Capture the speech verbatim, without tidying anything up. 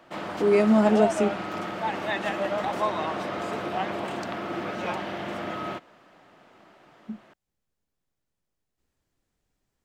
Juguemos algo así.